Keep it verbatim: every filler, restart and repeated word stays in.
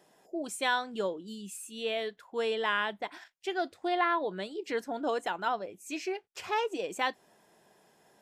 互相有一些推拉在。这个推拉我们一直从头讲到尾，其实拆解一下